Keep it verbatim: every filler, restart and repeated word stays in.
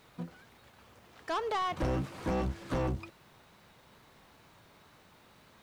Come, Dad.